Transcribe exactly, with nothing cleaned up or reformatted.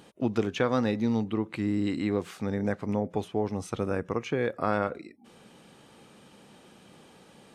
отдалечаване един от друг и, и в нали, някаква много по-сложна среда и прочее, а